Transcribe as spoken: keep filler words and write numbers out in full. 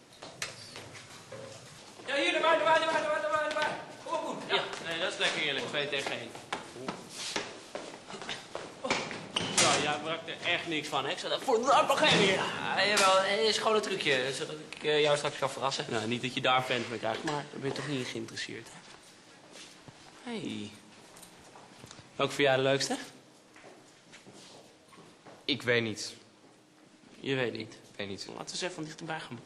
Ja, hier, erbij, erbij, erbij, erbij, erbij, erbij. Kom op, goed. Ja, ja, nee, dat is lekker eerlijk. Twee tegen één. Zo, ja, ik brak er echt niks van, hè? Ik zou dat voor de nog geen hier. Ja, jawel, het is gewoon een trucje, zodat ik uh, jou straks kan verrassen. Nou, niet dat je daar fans mee krijgt, maar daar ben je toch niet in geïnteresseerd. Hé. Hey. Welke vind jij de leukste? Ik weet niet. Je weet niet? Ik weet niet. Laten we eens even van dichterbij gaan